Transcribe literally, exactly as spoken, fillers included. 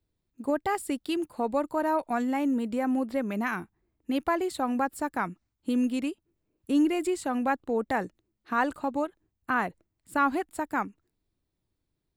ᱜᱚᱴᱟ ᱥᱤᱠᱤᱢ ᱠᱷᱚᱵᱚᱨ ᱠᱚᱨᱟᱣ ᱚᱱᱞᱟᱭᱤᱱ ᱢᱤᱰᱤᱭᱟ ᱢᱩᱫᱽᱨᱮ ᱢᱮᱱᱟᱜᱼᱟ ᱱᱮᱯᱟᱞᱤ ᱥᱚᱝᱵᱟᱫ ᱥᱟᱠᱟᱢ ᱦᱤᱢᱜᱤᱨᱤ, ᱤᱝᱨᱮᱡᱤ ᱥᱚᱝᱵᱟᱫ ᱯᱳᱨᱴᱟᱞ ᱦᱟᱞ ᱠᱷᱚᱵᱚᱨ ᱟᱨ ᱥᱟᱣᱦᱮᱫ ᱥᱟᱠᱟᱢ